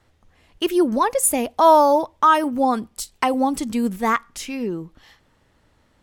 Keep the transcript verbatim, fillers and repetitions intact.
If you want to say, oh, I want, I want to do that too,